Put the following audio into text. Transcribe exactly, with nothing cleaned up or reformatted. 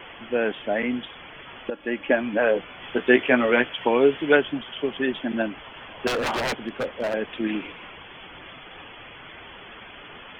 the signs that they can uh, that they can erect for the Residents Association, and they have to be uh, to